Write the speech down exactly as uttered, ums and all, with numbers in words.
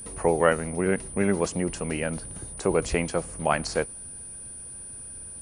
Programming really, really was new to me and took a change of mindset.